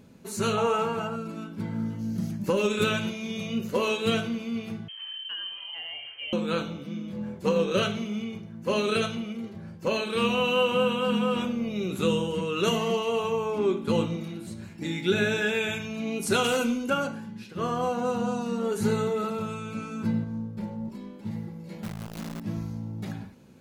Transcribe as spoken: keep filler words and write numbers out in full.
Voran, voran, voran, voran, voran, voran, so lockt uns die glänzende Straße.